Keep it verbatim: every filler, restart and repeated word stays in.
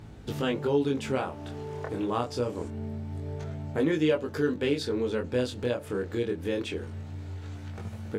to find golden trout, and lots of them. I knew the Upper Kern Basin was our best bet for a good adventure.